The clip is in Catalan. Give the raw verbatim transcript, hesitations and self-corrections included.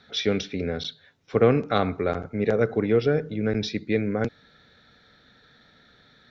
faccions fines, front ample, mirada curiosa i una incipient manca de